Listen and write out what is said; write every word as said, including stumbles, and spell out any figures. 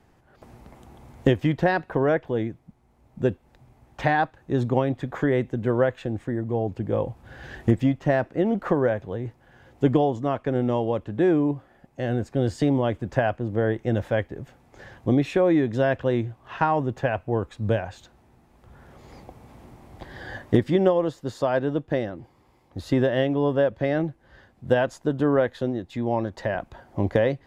If you tap correctly, the tap is going to create the direction for your gold to go. If you tap incorrectly, the gold's not going to know what to do, and it's going to seem like the tap is very ineffective. Let me show you exactly how the tap works best. If you notice the side of the pan, you see the angle of that pan? That's the direction that you want to tap, okay?